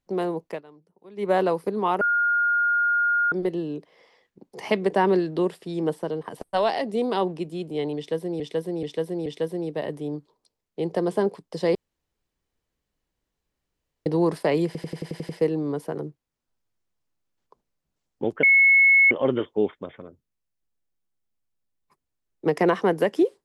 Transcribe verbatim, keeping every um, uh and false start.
ما والكلام ده. قُل لي بقى لو فيلم عر تعمل تحب تعمل دور فيه مثلًا ح سواء قديم أو جديد يعني مش لازم ي مش لازم ي مش لازم ي مش لازم يبقى قديم. أنت مثلًا كنت شايف دور في أي ف ف ف ف فيلم مثلًا؟ ممكن أرض الخوف مثلًا. مكان أحمد زكي؟